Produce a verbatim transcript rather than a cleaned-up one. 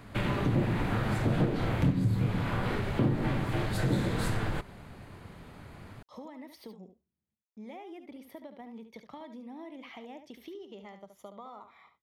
هو نفسه لا يدري سبباً لاتقاد نار الحياة فيه هذا الصباح.